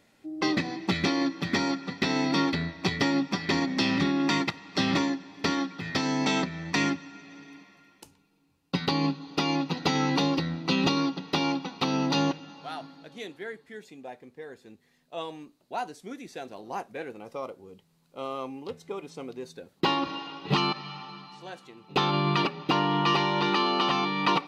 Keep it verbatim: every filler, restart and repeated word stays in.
Again, very piercing by comparison. Um, wow, the smoothie sounds a lot better than I thought it would. Um, let's go to some of this stuff. Celestion.